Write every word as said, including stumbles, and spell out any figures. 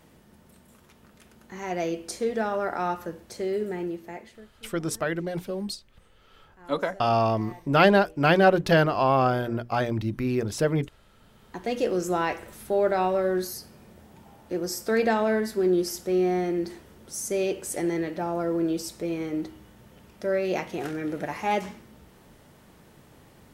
I had a two dollar off of two manufacturer for the Spider-Man films. Okay. Um, nine out nine out of ten on I M D B and a seventy. I think it was like four dollars. It was three dollars when you spend six, and then a dollar when you spend three. I can't remember, but I had